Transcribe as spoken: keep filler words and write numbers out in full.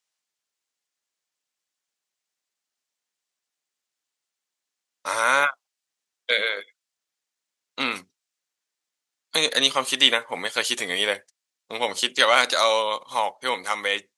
อาเออๆอืมเฮ้ยอันนี้ความคิดดีนะผมไม่เคยคิดถึงอย่างนี้เลยของผมคิดแต่ว่าจะเอาหอกที่ผมทำไป